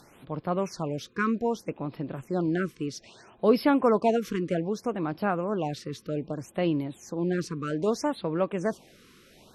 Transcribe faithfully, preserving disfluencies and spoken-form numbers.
portados a los campos de concentración nazis. Hoy se han colocado frente al busto de Machado las Stolpersteines, unas baldosas o bloques de